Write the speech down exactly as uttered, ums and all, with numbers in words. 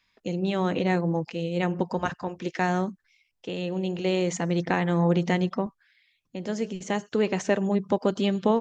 El mío era como que era un poco más complicado que un inglés americano o británico. Entonces quizás tuve que hacer muy poco tiempo